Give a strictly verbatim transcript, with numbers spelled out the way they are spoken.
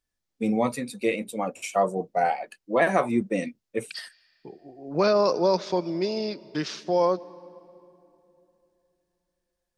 been wanting to get into my travel bag. Where have you been? If well, well, for me, before